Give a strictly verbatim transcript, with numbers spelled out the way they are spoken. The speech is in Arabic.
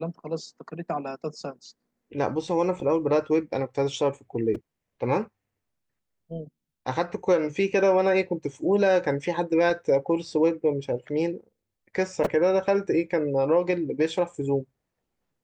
ولا انت خلاص استقريت على داتا ساينس؟ لا بص، هو انا في الاول بدات ويب، انا كنت عايز اشتغل في الكليه. تمام. مم. اخدت كان في كده، وانا ايه كنت في اولى، كان في حد بعت كورس ويب مش عارف مين، قصه كده. دخلت ايه، كان راجل بيشرح في زوم.